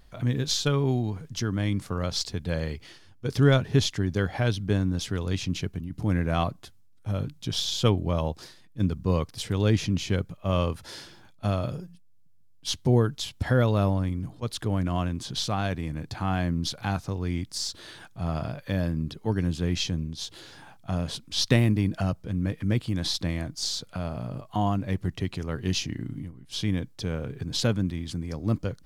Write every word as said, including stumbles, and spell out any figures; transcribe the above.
I mean, it's so germane for us today, but throughout history, there has been this relationship, and you pointed out uh, just so well in the book, this relationship of uh, sports paralleling what's going on in society, and at times athletes uh, and organizations uh, standing up and ma- making a stance uh, on a particular issue. You know, we've seen it uh, in the seventies in the Olympic